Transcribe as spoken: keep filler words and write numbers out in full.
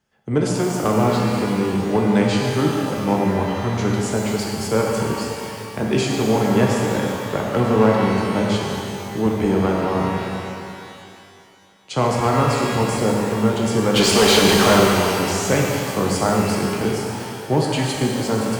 The ministers are largely from the One Nation group of more than one hundred centrist conservatives, and issued a warning yesterday that overriding the convention would be a red line. Charles Hymas reports that emergency legislation declaring it safe for asylum seekers was due to be presented